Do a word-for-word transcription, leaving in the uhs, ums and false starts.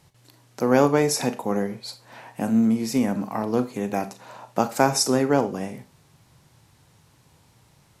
The railway's headquarters and museum are located at Buckfastleigh Railway.